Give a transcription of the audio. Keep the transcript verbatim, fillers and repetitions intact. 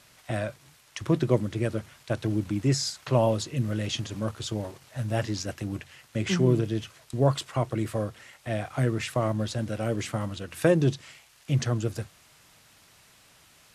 uh, to put the government together, that there would be this clause in relation to Mercosur, and that is that they would make sure mm-hmm. that it works properly for uh, Irish farmers and that Irish farmers are defended in terms of the